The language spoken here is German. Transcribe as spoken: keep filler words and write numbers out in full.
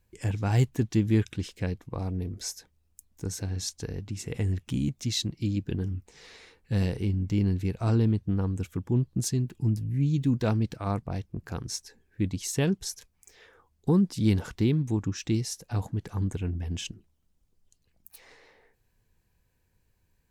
erweiterte Wirklichkeit wahrnimmst. Das heißt, diese energetischen Ebenen, in denen wir alle miteinander verbunden sind und wie du damit arbeiten kannst, für dich selbst und je nachdem, wo du stehst, auch mit anderen Menschen.